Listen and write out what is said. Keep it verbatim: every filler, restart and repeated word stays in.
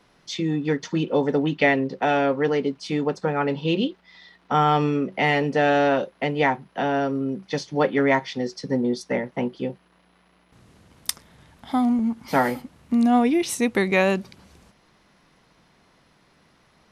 to your tweet over the weekend uh, related to what's going on in Haiti. Um, and, uh, and yeah, um, just what your reaction is to the news there. Thank you. Um, Sorry. No, you're super good.